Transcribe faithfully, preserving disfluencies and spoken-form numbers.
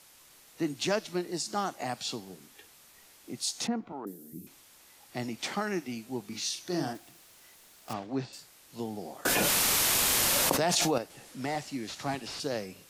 then judgment is not absolute. It's temporary, and eternity will be spent uh, with the Lord. That's what Matthew is trying to say